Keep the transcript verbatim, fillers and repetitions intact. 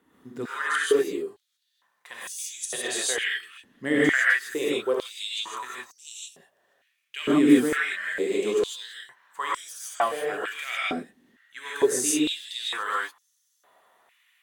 The Lord is with you. Confused and disturbed, Mary tried to think what the angel could mean. Don't be afraid, Mary, the angel told her, for you have found favor with God. You will conceive and give birth